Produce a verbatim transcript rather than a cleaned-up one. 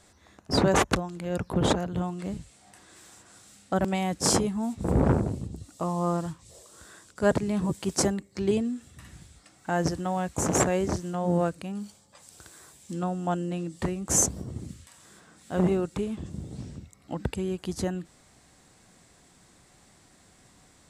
स्वस्थ होंगे और खुशहाल होंगे। और मैं अच्छी हूँ और कर ली हूँ किचन क्लीन। आज no exercise, no walking, no morning drinks. अभी उठी, उठ के ये किचन